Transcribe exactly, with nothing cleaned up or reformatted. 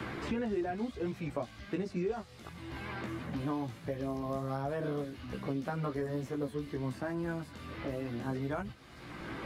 Acciones de Lanús en FIFA, ¿tenés idea? No, pero a ver, contando que deben ser los últimos años, eh, Almirón.